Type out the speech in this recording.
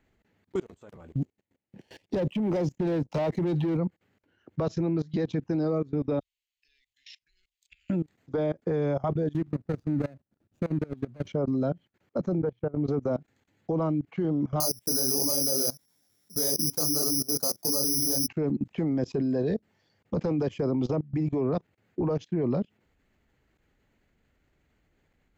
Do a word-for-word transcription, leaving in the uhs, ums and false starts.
Buyurun Sayın Valim. Ya tüm gazeteleri takip ediyorum. Basınımız gerçekten Elazığ'da güçlü ve e, habercilik noktasında son derece başarılılar. Vatandaşlarımıza da olan tüm hadiseleri, olayları ve insanlarımızı katkıları ilgilendiren tüm, tüm meseleleri vatandaşlarımıza bilgi olarak ulaştırıyorlar.